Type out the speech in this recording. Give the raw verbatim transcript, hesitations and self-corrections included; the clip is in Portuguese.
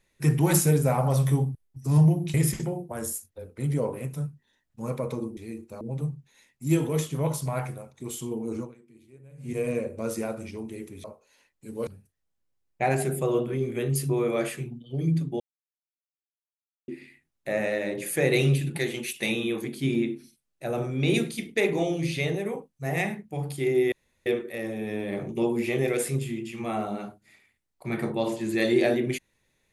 Tem duas séries da Amazon que eu amo, que é Invincible, mas é bem violenta, não é para todo dia e tal. E eu gosto de Vox Machina, porque eu sou, eu jogo R P G, né? E é baseado em jogo de R P G. Eu gosto. Cara, você falou do Invincible, eu acho muito bom, é, diferente do que a gente tem. Eu vi que ela meio que pegou um gênero, né? Porque é um novo gênero, assim, de, de uma. Como é que eu posso dizer? Ali, ali